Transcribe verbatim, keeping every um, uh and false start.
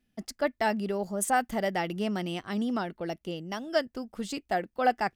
ಅಚ್ಕಟ್ಟಾಗಿರೋ ಹೊಸ ಥರದ್ ಅಡ್ಗೆಮನೆ ಅಣಿ ಮಾಡ್ಕೊಳಕ್ಕೆ ನಂಗಂತೂ ಖುಷಿ ತಡ್ಕೊಳಕ್ಕಾಗ್ತಿಲ್ಲ.